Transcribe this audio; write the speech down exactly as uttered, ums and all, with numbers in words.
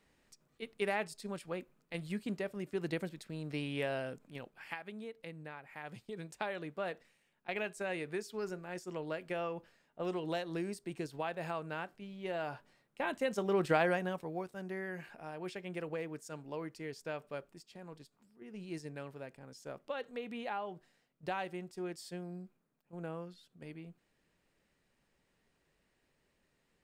it, it adds too much weight. And you can definitely feel the difference between the, uh, you know, having it and not having it entirely. But I gotta tell you, this was a nice little let go, a little let loose, because why the hell not? The uh, content's a little dry right now for War Thunder. Uh, I wish I can get away with some lower tier stuff, but this channel just really isn't known for that kind of stuff. But maybe I'll dive into it soon. Who knows? Maybe.